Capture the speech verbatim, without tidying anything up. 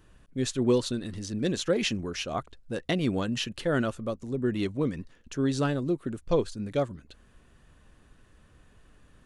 Mister Wilson and his administration were shocked that anyone should care enough about the liberty of women to resign a lucrative post in the government.